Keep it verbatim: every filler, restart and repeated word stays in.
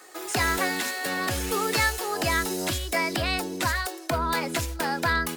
小姑娘姑娘，你的脸庞我怎么忘？